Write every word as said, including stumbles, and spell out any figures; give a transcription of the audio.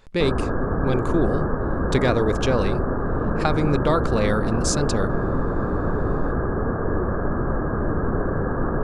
Bake, when cool, together with jelly, having the dark layer in the center.